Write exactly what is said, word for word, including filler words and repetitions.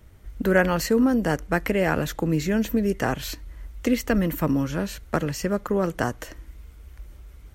Durant el seu mandat va crear les comissions militars, tristament famoses per la seva crueltat.